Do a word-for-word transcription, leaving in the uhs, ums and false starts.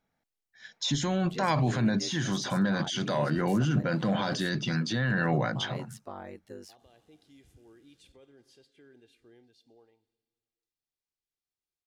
其中大部分的技术层面的指导由日本动画界顶尖人物完成。